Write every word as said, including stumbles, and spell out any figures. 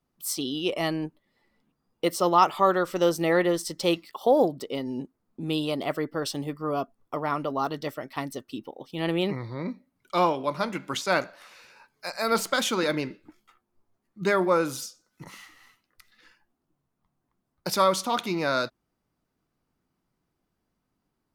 see. And it's a lot harder for those narratives to take hold in me and every person who grew up around a lot of different kinds of people. You know what I mean? Mm-hmm. Oh, one hundred percent. And especially, I mean, there was... So I was talking... Uh,